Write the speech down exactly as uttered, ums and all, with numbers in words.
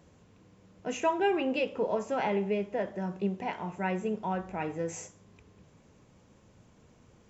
a stronger ringgit could also alleviate the impact of rising oil prices